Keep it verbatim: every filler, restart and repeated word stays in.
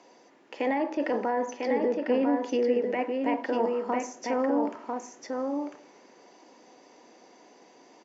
Can I take a bus Can to I the take Green a bus Kiwi to the Backpacker Green Kiwi Hostel? Backpacker Hostel?